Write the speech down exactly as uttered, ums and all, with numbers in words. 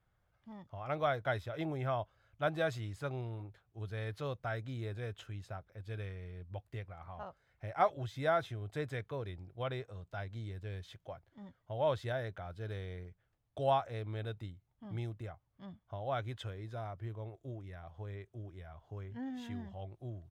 嗯，好、哦，咱我来介绍，因为吼、哦，咱这是算有一个做台语的这个吹哨的这个目的啦，吼、哦。嘿，啊，有时啊，像这这个人，我咧学台语的这个习惯，嗯，吼、哦，我有时啊会甲这个歌的 melody 秒调，嗯，吼、哦，我会去找伊只，譬如讲雨夜花、雨夜花、秋风雨。